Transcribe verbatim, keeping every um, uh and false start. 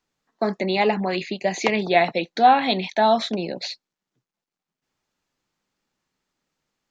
Contenía las modificaciones ya efectuadas en Estados Unidos.